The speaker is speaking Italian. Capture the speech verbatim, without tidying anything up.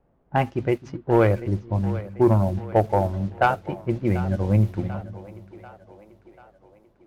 Anche i pezzi O Erlikon furono un poco aumentati e divennero ventuno.